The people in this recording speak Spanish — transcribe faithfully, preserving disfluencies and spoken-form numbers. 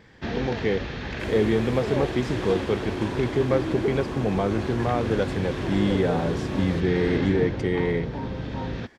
Como que eh, viendo más temas físicos, porque tú qué, qué más, qué opinas como más del tema de las energías y de, y de que